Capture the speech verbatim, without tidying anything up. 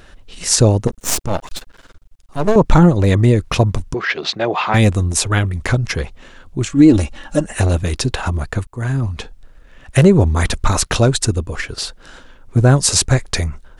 he saw that the spot, although apparently a mere clump of bushes no higher than the surrounding country, was really an elevated hummock of ground. Anyone might have passed close to the bushes, without suspecting